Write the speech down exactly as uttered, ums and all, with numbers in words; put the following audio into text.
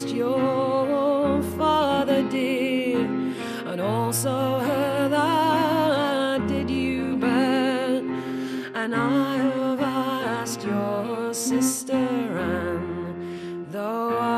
your father did, and also her that did you bear. And I have asked your sister, and though I